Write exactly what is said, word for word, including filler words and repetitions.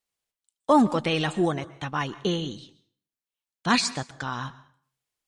Onko teillä huonetta vai ei? Vastatkaa.